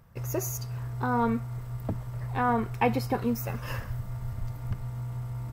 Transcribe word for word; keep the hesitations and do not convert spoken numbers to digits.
exist. Um, um, I just don't use them.